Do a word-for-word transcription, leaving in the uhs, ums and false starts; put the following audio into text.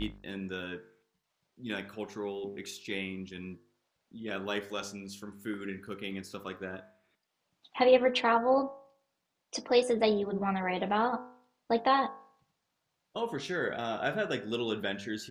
and the, you know, like cultural exchange and yeah, life lessons from food and cooking and stuff like that. Have you ever traveled to places that you would want to write about like that? Oh, for sure. Uh, I've had like little adventures